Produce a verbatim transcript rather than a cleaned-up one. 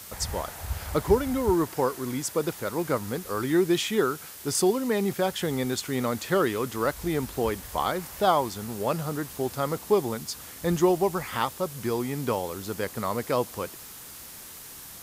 spot. According to a report released by the federal government earlier this year, the solar manufacturing industry in Ontario directly employed five thousand one hundred full-time equivalents and drove over half a billion dollars of economic output.